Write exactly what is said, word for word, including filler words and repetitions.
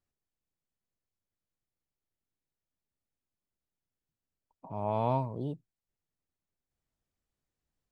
อ๋ออุ๊ย